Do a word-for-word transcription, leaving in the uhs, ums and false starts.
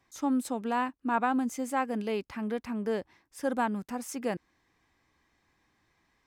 सम सब्ला माबा मोनसे जागोनलै थांदो थांदो सोरबा नुथारसिगोन.